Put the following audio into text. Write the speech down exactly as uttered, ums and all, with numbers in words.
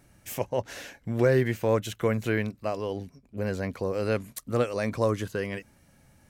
before, way before just going through that little winner's enclosure, the, the little enclosure thing. And it,